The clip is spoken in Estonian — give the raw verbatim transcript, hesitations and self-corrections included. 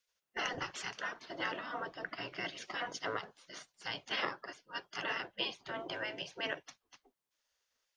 Tähendab see, et lapsed ja loomad on kõige riskantsemad, sest sa ei tea, kas võtta läheb viis tundi või viis minutit.